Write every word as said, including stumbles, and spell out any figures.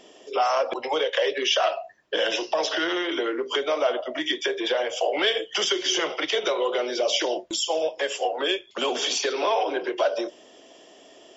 Là, au niveau des cahiers de charges, je pense que le, le président de la République était déjà informé. Tous ceux qui sont impliqués dans l'organisation sont informés, mais officiellement, on ne peut pas dévoiler.